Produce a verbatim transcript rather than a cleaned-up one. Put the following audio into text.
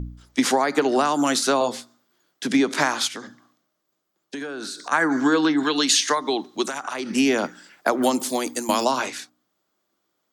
before I could allow myself to be a pastor. Because I really, really struggled with that idea at one point in my life.